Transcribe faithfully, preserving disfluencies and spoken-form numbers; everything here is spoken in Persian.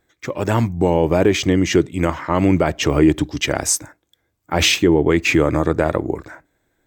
که آدم باورش نمیشد اینا همون بچه های تو کوچه هستن. اشک بابای کیانا رو در آوردن.